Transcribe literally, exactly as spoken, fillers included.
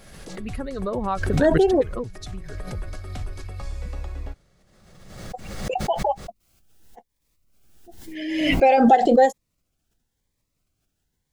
And becoming a Mohawk, the members took an oath to be hurtful. Pero en particular